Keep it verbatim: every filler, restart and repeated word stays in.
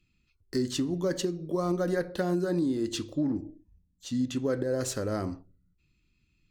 Ekibuga ky'eggwanga lya Tanzania ekikulu kiyitibwa Dar es Salaam.